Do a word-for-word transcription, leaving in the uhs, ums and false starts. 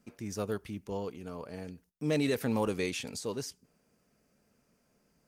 these other people, you know, and many different motivations. So this